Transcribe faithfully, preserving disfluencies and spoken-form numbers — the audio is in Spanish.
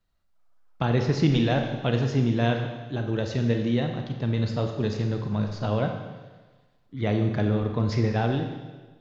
Parece similar, parece similar la duración del día. Aquí también está oscureciendo como es ahora y hay un calor considerable.